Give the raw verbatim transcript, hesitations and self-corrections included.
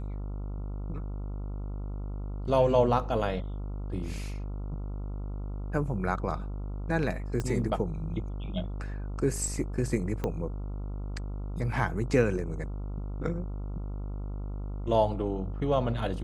เราเรารักอะไรตีถ้าผมรักเหรอนั่นแหละ คือสิ่งที่ผมคือคือสิ่งที่ผมแบบยังหาไม่เจอเลยเหมือนกันลองดูพี่ว่ามันอาจจะ